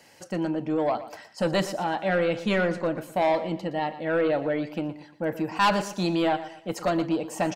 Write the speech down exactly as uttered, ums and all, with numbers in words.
in the medulla. So this uh, area here is going to fall into that area where you can, where if you have ischemia, it's going to be eccentric.